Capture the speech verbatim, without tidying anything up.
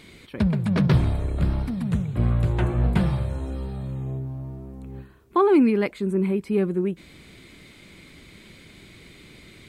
trick. Following the elections in Haiti over the week,